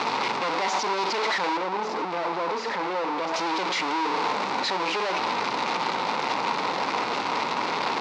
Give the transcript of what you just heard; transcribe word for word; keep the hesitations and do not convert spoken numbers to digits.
Like destinated career means your, your this career destined to you. So would you like